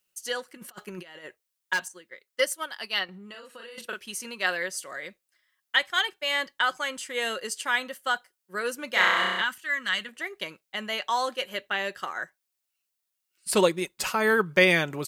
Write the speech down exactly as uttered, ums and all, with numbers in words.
Still can fucking get it. Absolutely great. This one, again, no footage, but piecing together a story. Iconic band Alkaline Trio is trying to fuck Rose McGowan after a night of drinking, and they all get hit by a car. So, like, the entire band was